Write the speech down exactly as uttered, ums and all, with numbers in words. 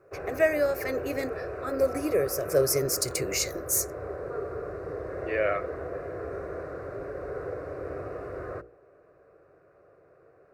and very often even on the leaders of those institutions. Yeah.